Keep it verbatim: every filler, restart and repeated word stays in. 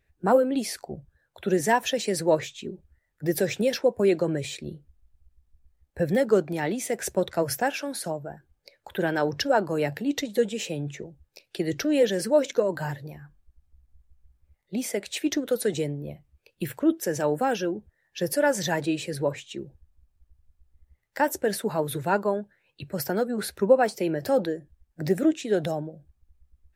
małym lisku, który zawsze się złościł, gdy coś nie szło po jego myśli. Pewnego dnia lisek spotkał starszą sowę, która nauczyła go, jak liczyć do dziesięciu, kiedy czuje, że złość go ogarnia. Lisek ćwiczył to codziennie i wkrótce zauważył, że coraz rzadziej się złościł. Kacper słuchał z uwagą i postanowił spróbować tej metody, gdy wróci do domu.